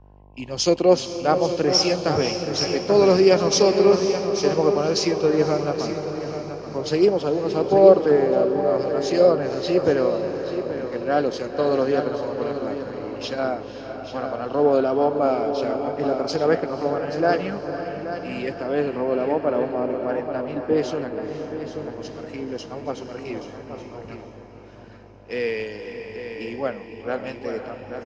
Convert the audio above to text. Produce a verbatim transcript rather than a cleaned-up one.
y nosotros damos trescientas veinte. O sea que todos los días nosotros tenemos que poner ciento diez bandas más. Conseguimos algunos aportes, algunas donaciones, así, pero en general, o sea, todos los días tenemos que poner plata. Y ya, bueno, con el robo de la bomba, ya es la tercera vez que nos roban en el año, y esta vez el robo de la bomba, la bomba vale cuarenta mil pesos, la que es una sumergible, es una bomba sumergible. Eh, y bueno, realmente estamos